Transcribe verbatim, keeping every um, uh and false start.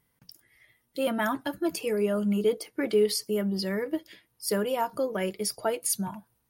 The amount of material needed to produce the observed zodiacal light is quite small.